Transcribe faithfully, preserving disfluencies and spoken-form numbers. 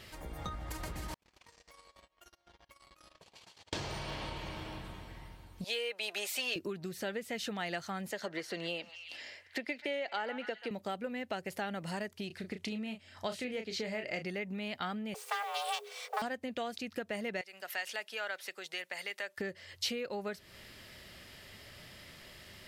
ये BBC Urdu service है। शुमाइला खान से खबरें सुनिए। क्रिकेट के आलमी कप के मुकाबलों में पाकिस्तान और भारत की क्रिकेट टीमें ऑस्ट्रेलिया के शहर एडिलेड में आमने सामने हैं। भारत ने टॉस जीतकर पहले बैटिंग का फैसला किया और अब से कुछ देर पहले तक छह ओवर